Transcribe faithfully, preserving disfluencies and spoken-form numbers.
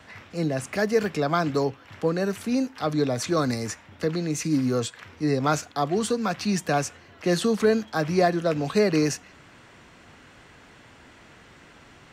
en las calles reclamando poner fin a violaciones, feminicidios y demás abusos machistas que sufren a diario las mujeres